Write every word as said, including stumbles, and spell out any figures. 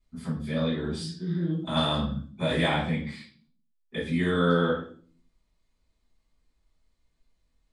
from failures. Mm-hmm. Um, but yeah, I think if you're